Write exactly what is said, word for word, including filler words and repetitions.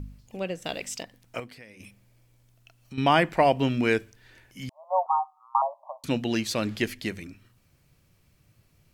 What is that extent? Okay. My problem with, you know, my, my personal beliefs on gift giving.